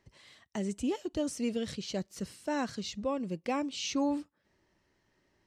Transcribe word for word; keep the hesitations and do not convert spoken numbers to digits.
אז היא תהיה יותר סביב רכישת שפה, חשבון, וגם שוב